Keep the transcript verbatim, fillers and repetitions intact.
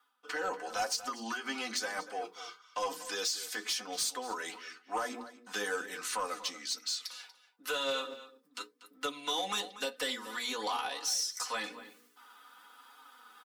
parable. That's the living example of this fictional story right there in front of Jesus. The, the, the moment that they realize, Clint,